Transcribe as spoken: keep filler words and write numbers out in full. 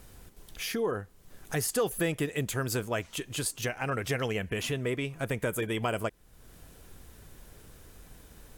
Sure. I still think in, in terms of like j- just, j- I don't know, generally ambition, maybe. I think that's like they might have like